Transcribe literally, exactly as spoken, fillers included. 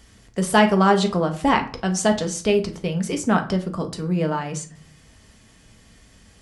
The psychological effect of such a state of things is not difficult to realize.